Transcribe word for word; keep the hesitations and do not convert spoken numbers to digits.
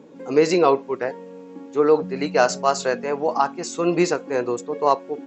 Amazing output है। जो लोग दिल्ली के आसपास रहते हैं वो आके सुन भी सकते हैं दोस्तों, तो आपको